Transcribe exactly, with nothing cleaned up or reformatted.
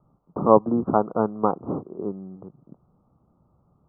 probably can't earn much in